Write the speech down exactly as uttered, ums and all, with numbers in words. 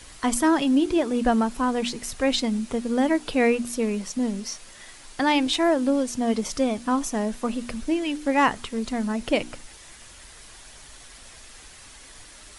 I saw immediately by my father's expression that the letter carried serious news, and I am sure Louis noticed it also, for he completely forgot to return my kick.